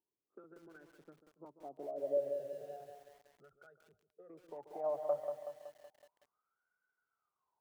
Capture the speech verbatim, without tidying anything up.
se on semmoinen, että se vapautuu aika voimakkaasti. Myös kaikki eri kehosta.